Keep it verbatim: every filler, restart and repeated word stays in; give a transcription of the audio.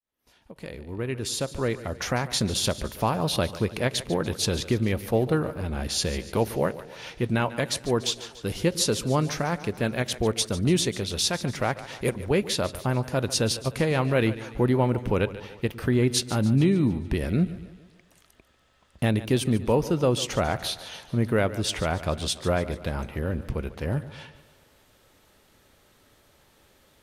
Okay, we're ready to separate our tracks into separate files. I click export. It says give me a folder, and I say go for it. It now exports the hits as one track. It then exports the music as a second track. It wakes up Final Cut. It says, okay, I'm ready. Where do you want me to put it? It creates a new bin, and it gives me both of those tracks. Let me grab this track. I'll just drag it down here and put it there.